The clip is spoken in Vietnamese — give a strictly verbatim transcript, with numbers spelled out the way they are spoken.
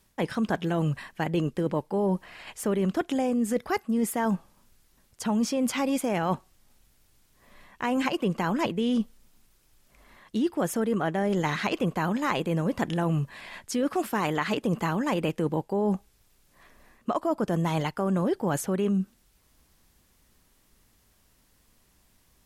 Phải không thật lòng và định từ bỏ cô. Sodium thốt lên dứt khoát như sau. 정신 차리세요. Anh hãy tỉnh táo lại đi. Ý của Sodium ở đây là hãy tỉnh táo lại để nói thật lòng, chứ không phải là hãy tỉnh táo lại để từ bỏ cô. Mẫu câu của tuần này là câu nối của Sodium.